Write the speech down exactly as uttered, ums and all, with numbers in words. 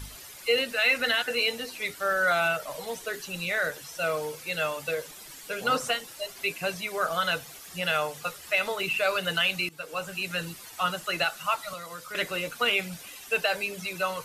It is, I've been out of the industry for uh, almost thirteen years. So, you know, there, there's no sense that because you were on a, you know, a family show in the nineties that wasn't even honestly that popular or critically acclaimed, that that means you don't